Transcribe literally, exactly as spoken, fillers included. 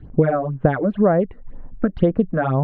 Well, that was right, but take it now.